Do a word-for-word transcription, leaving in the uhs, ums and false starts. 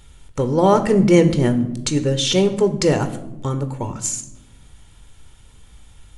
The law condemned him to the shameful death on the cross.